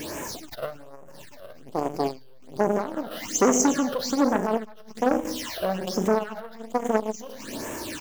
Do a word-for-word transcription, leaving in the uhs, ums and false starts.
C'est cinquante pour cent de la valeur ajoutée euh, qui doit avoir une valeur.